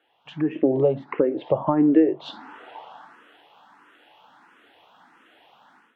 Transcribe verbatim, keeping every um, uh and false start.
traditional lace plates behind it.